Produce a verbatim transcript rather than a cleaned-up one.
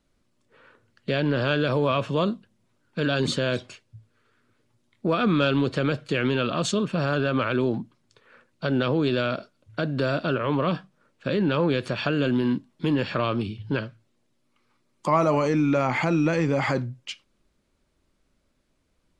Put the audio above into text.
لأن هذا هو أفضل الأنساك. وأما المتمتع من الأصل فهذا معلوم أنه إذا أدى العمرة فإنه يتحلل من من إحرامه. نعم. قال: وإلا حل إذا حج.